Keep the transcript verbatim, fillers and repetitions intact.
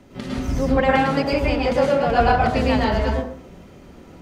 Supremamente exigente sobre la partida.